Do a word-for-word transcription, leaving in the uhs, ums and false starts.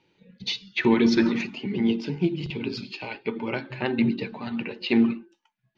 Iki cyorezo gifite ibimenyetso nk'iby'icyorezo cya Ebola kandi bijya kwandura kimwe.